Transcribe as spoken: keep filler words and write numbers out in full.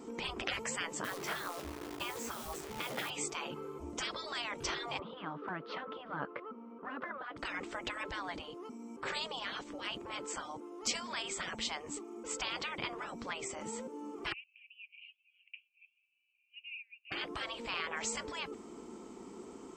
Pink accents on toe, insoles, and high stay. Double layered tongue and heel for a chunky look. Rubber mudguard for durability. Creamy off-white midsole. Two lace options, standard and rope laces. Bad Bunny fan or simply a